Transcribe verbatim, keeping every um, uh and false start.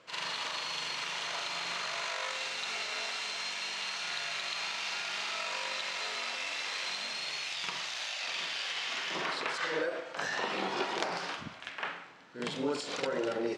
There's wood supporting underneath.